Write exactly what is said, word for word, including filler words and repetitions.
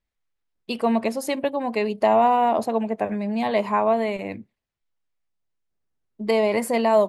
Y como que eso siempre como que evitaba, o sea, como que también me alejaba de, de ver ese lado,